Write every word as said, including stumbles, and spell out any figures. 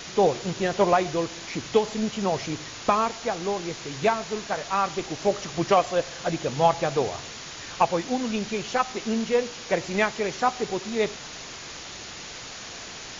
închinător la idol și toți mincinoșii, partea lor este iazul care arde cu foc și cu pucioasă, adică moartea a doua. Apoi unul din cei șapte îngeri care ținea cele șapte potire